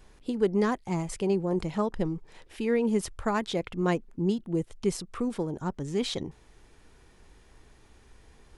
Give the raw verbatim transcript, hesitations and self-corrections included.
He would not ask anyone to help him, fearing his project might meet with disapproval and opposition.